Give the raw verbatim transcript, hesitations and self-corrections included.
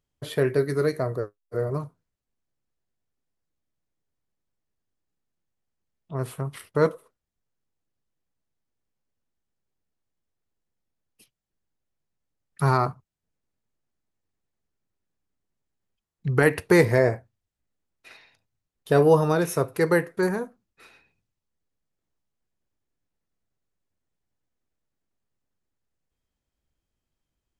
Shelter की तरह ही काम करेगा ना। अच्छा, फिर? हाँ। बेड पे है? क्या वो हमारे सबके बेड पे है?